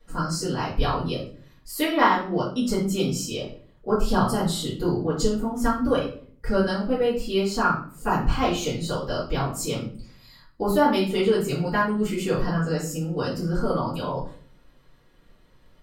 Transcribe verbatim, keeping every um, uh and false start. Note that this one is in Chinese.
方式来表演。虽然我一针见血，我挑战尺度，我针锋相对，可能会被贴上反派选手的标签。我虽然没追这个节目，但陆陆续续有看到这个新闻，就是贺龙有